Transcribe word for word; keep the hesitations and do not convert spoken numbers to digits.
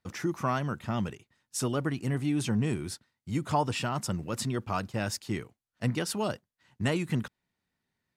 of true crime or comedy, celebrity interviews or news, you call the shots on what's in your podcast queue. And guess what? Now you can